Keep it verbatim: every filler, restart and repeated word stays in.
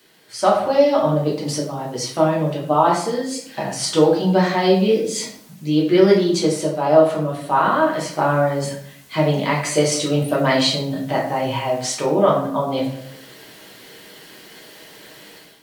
Software on a victim survivor's phone or devices, uh, stalking behaviours, the ability to surveil from afar as far as having access to information that they have stored on, on their